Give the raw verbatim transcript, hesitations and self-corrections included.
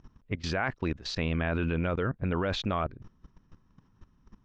"Exactly the same," added another, and the rest nodded.